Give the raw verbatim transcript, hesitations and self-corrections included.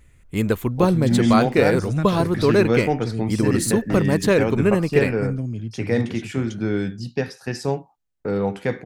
இந்த ஃபுட்பால் மேட்ச பார்க்க ரொம்ப ஆர்வத்தோட இருக்கேன். இது ஒரு சூப்பர் மேட்சா இருக்கும்னு நினைக்கிறேன். C'est quand même quelque chose de d'hyper stressant, euh, en tout cas pour